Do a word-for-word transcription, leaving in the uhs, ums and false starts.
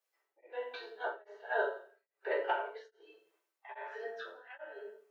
I meant to not myself, but obviously accidents will happen.